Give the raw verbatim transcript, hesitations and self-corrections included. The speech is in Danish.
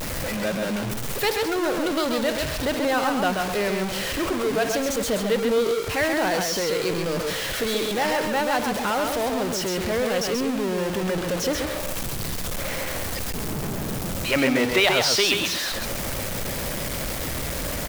Hvad er det? Fedt, nu, nu ved vi lidt, lidt mere om dig. Øhm, nu kunne vi jo godt tænke os at tage lidt mod Paradise-emnet. Fordi, hvad, hvad var dit eget forhold til Paradise, inden du, du meldte dig til? Jamen, med det jeg har set,